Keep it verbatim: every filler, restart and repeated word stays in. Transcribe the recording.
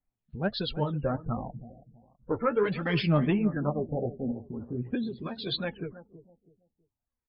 Lexus One dot com. For further information on these and other telephone resources, visit LexisNexis.